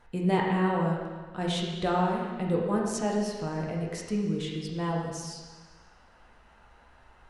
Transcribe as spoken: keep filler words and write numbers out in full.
In that hour I should die and at once satisfy and extinguish his malice.